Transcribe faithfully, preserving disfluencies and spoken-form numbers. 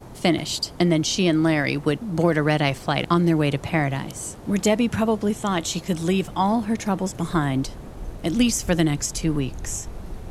finished, and then she and Larry would board a red-eye flight on their way to paradise, where Debbie probably thought she could leave all her troubles behind, at least for the next two weeks.